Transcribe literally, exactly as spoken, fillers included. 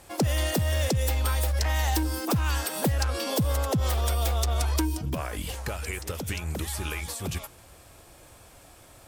Ei, mas quer fazer amor. Vai, carreta, fim do silêncio de